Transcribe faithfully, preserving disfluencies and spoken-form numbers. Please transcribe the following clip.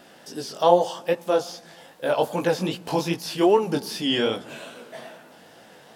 Es ist auch etwas, aufgrund dessen ich Position beziehe.